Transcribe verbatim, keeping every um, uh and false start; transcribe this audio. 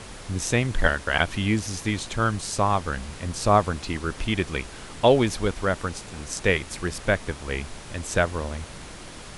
In the same paragraph, he uses these terms sovereign and sovereignty repeatedly, always with reference to the states, respectively and severally.